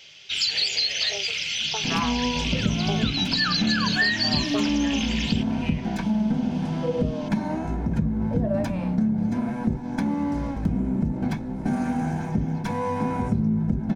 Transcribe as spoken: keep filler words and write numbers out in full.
Es verdad que